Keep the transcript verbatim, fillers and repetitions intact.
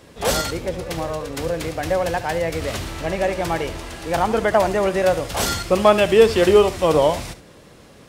D K Shivakumar ಅವ್ರ ಊರಲ್ಲಿ ಬಂಡೆಗಳೆಲ್ಲ ಖಾಲಿಯಾಗಿದೆ, ಗಣಿಗಾರಿಕೆ ಮಾಡಿ ಈಗ ರಾಮದುರ್ಗ ಬೆಟ್ಟ ಒಂದೇ ಉಳಿದಿರೋದು. ಸನ್ಮಾನ್ಯ ಬಿ ಎಸ್ ಯಡಿಯೂರಪ್ಪನವರು